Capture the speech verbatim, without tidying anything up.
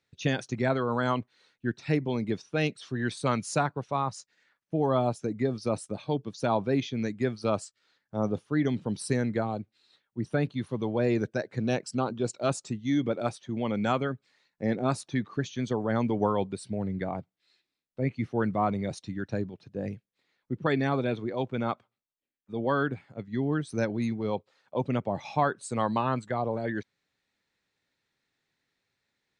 a chance to gather around your table and give thanks for your Son's sacrifice for us, that gives us the hope of salvation, that gives us uh, the freedom from sin, God. We thank you for the way that that connects not just us to you, but us to one another and us to Christians around the world this morning, God. Thank you for inviting us to your table today. We pray now that as we open up the word of yours, that we will open up our hearts and our minds, God, allow your